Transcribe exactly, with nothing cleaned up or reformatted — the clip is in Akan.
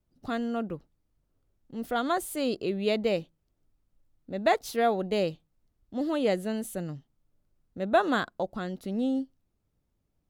kwan no do. Mframa see ewie dɛ, mebɛkyerɛ wo dɛ mo ho yɛ dzen sen no. Mebɛma ɔkwantonyi